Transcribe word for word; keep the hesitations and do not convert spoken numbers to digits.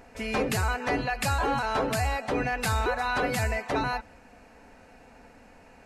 ध्यान लगावे गुण नारायण का।